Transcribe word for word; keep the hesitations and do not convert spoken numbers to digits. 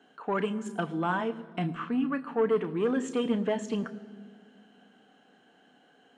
Recordings of live and pre-recorded real estate investing